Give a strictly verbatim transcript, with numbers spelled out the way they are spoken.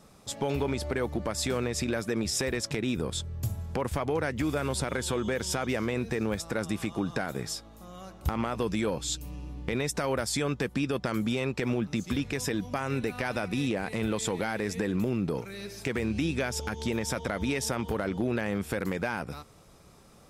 Pongo mis preocupaciones y las de mis seres queridos. Por favor, ayúdanos a resolver sabiamente nuestras dificultades. Amado Dios, en esta oración te pido también que multipliques el pan de cada día en los hogares del mundo, que bendigas a quienes atraviesan por alguna enfermedad,